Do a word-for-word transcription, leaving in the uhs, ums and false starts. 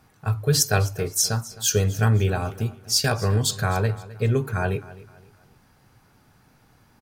A questa altezza, su entrambi i lati, si aprono scale e locali.